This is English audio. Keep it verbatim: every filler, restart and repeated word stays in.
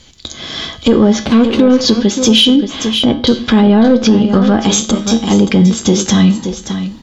It was cultural superstition that took priority over aesthetic elegance this time.